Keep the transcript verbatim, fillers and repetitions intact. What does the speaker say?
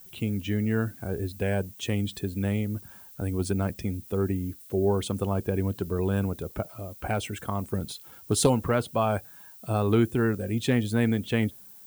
King Junior Uh, his dad changed his name. I think it was in nineteen thirty-four or something like that. He went to Berlin, went to a uh, pastor's conference, was so impressed by uh, Luther that he changed his name, then changed